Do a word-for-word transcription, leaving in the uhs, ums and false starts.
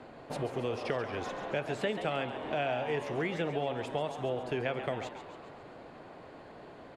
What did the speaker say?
for those charges. But at the same time, uh, it's reasonable and responsible to have a conversation.